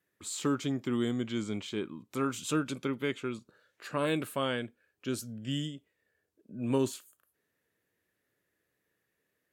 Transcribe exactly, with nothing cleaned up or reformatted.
searching through images and shit, they're searching through pictures, trying to find just the most